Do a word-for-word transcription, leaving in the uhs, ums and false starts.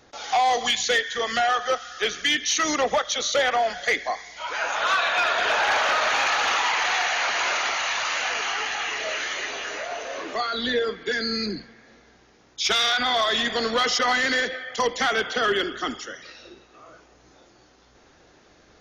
All we say to America is be true to what you said on paper. If I lived in China or even Russia or any totalitarian country,